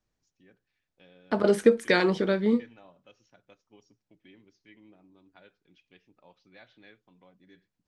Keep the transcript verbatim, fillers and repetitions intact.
existiert. Äh, Aber das gibt's gar nicht, oder wie? Genau, das ist halt das große Problem, weswegen man dann halt entsprechend auch sehr schnell von Leuten identifiziert